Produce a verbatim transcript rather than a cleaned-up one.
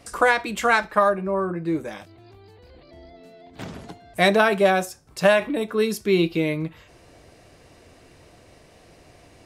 crappy trap card in order to do that. And I guess, technically speaking,